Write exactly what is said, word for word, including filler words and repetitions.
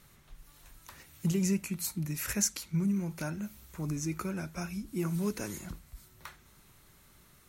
Il exécute des fresques monumentales pour des écoles à Paris et en Bretagne.